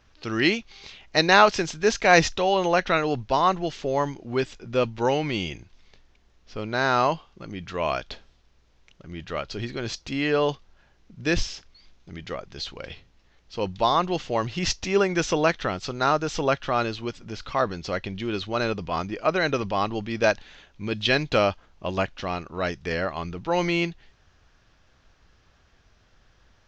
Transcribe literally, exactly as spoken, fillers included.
three. And now, since this guy stole an electron, a bond will form with the bromine. So now, let me draw it. Let me draw it. So he's going to steal this. Let me draw it this way. So a bond will form. He's stealing this electron. So now this electron is with this carbon. So I can do it as one end of the bond. The other end of the bond will be that magenta electron right there on the bromine.